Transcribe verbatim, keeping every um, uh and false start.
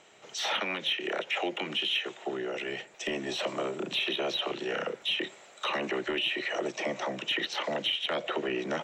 성지야 초동지치 고열의 대인의 섬을 지자소리야 즉 강조도 지가를 탱탕부직 성지자 두배이나